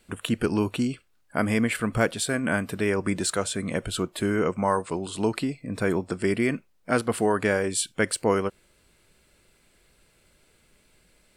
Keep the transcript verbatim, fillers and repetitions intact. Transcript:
of Keep It Low-Key. I'm Hamish from Patchison, and today I'll be discussing episode two of Marvel's Loki, entitled The Variant. As before guys, big spoiler.